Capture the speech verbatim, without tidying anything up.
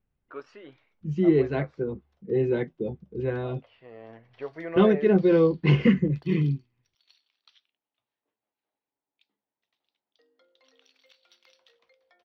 Sí. Sí, Apuestas. exacto, exacto. O sea, Ok. Yo fui uno no de mentiras, esos. pero